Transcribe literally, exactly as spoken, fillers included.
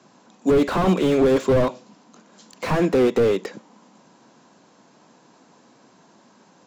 We come in with a candidate.